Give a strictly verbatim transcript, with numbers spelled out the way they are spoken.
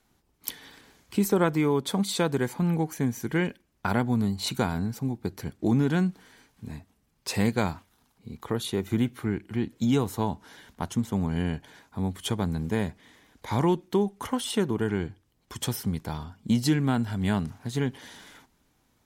키스 라디오 청취자들의 선곡 센스를 알아보는 시간, 선곡 배틀. 오늘은 네, 제가 이 크러쉬의 뷰티풀을 이어서 맞춤송을 한번 붙여봤는데 바로 또 크러쉬의 노래를 붙였습니다. 잊을만 하면. 사실